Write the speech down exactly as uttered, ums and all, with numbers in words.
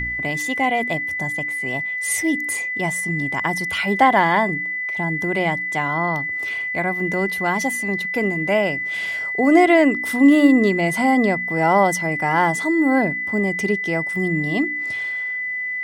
시가렛 애프터 섹스의 스위트였습니다. 아주 달달한 그런 노래였죠. 여러분도 좋아하셨으면 좋겠는데 오늘은 궁이님의 사연이었고요. 저희가 선물 보내드릴게요. 궁이님.